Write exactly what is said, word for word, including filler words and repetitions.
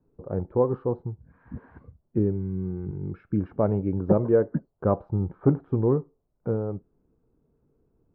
ein Tor geschossen. Im Spiel Spanien gegen Sambia gab es ein fünf zu null. Äh,